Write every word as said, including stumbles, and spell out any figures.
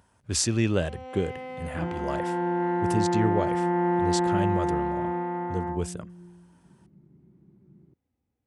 Vasily led a good and happy life, with his dear wife and his kind mother-in-law lived with them.